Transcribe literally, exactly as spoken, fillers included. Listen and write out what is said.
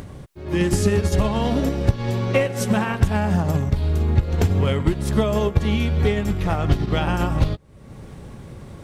This is home, it's my town, where roots grow deep in common ground.